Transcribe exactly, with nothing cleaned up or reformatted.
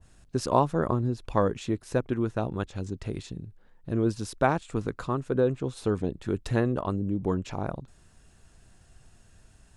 This offer on his part she accepted without much hesitation, and was dispatched with a confidential servant to attend on the newborn child.